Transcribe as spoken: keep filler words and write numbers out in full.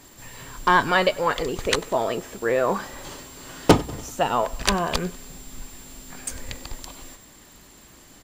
Um, I didn't want anything falling through. So, um,